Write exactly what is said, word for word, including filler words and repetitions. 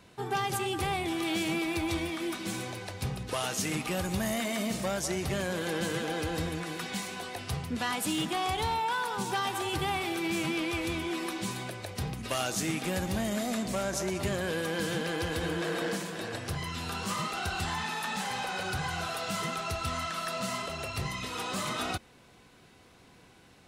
बाजीगर बाजीगर मैं बाजीगर बाजीगर ओ बाजीगर बाजीगर मैं बाजीगर।